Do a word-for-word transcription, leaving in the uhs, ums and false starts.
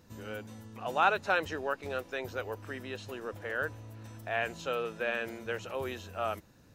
Good. A lot of times you're working on things that were previously repaired, and so then there's always um,